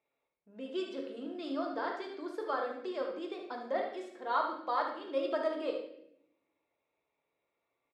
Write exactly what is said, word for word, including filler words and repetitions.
मिगी यकीन नेईं होंदा जे तुस वारंटी अवधि दे अंदर इस खराब उत्पाद गी नेईं बदलगे।